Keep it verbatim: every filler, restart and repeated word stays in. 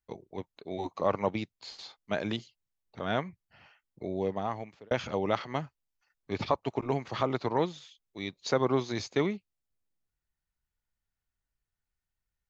وبت- وقرنبيط مقلي. تمام. ومعاهم فراخ او لحمه، بيتحطوا كلهم في حله الرز ويتساب الرز يستوي.